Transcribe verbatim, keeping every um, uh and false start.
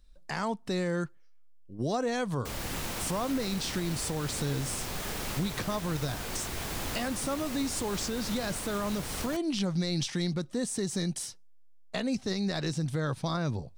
out there, whatever, from mainstream sources, we cover that. And some of these sources, yes, they're on the fringe of mainstream, but this isn't anything that isn't verifiable.